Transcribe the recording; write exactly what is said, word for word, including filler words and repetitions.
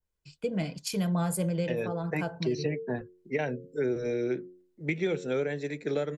değil mi? İçine malzemeleri Evet, falan pek katmayı. kesinlikle. Yani e, biliyorsun öğrencilik yılların